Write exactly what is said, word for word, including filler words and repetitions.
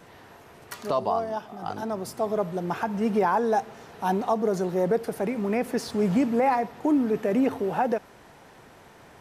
طبعا يا احمد عن... انا بستغرب لما حد يجي يعلق عن ابرز الغيابات في فريق منافس ويجيب لاعب كل تاريخه وهدف